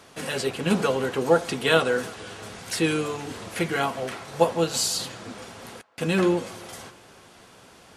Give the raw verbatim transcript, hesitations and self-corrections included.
as a canoe builder to work together to figure out, well, what was canoe